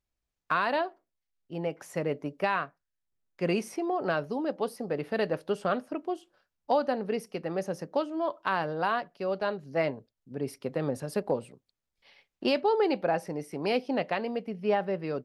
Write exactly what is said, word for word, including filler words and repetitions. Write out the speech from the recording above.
Άρα είναι εξαιρετικά κρίσιμο να δούμε πώς συμπεριφέρεται αυτός ο άνθρωπος όταν βρίσκεται μέσα σε κόσμο, αλλά και όταν δεν βρίσκεται μέσα σε κόσμο. Η επόμενη πράσινη σημαία έχει να κάνει με τη διαβεβαιωτική